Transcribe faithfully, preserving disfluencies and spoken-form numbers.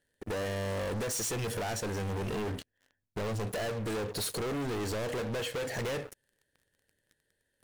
ده ده السم في العسل زي ما بنقول. لو انت قاعد بتسكرول يظهر لك بقى شويه حاجات